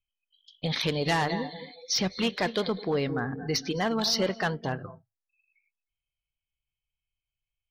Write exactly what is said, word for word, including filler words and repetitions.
En general, se aplica a todo poema destinado a ser cantado.